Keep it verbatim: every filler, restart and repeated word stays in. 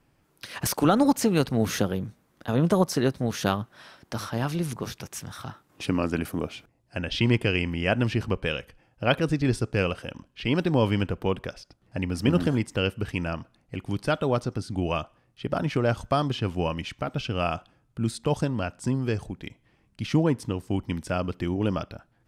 אז כולנו רוצים להיות מאושרים, אבל אם אתה רוצה להיות מאושר, אתה חייב לפגוש את עצמך. שמה זה לפגוש? אנשים יקרים, מיד נמשיך בפרק. רק רציתי לספר לכם, שאם אתם אוהבים את הפודקאסט, אני מזמין אתכם להצטרף בחינם אל קבוצת הוואטסאפ הסגורה, שבה אני שולח פעם בשבוע משפט השראה, פלוס תוכן מעצים ואיכותי. קישור ההצטרפות נמצא בתיאור למטה.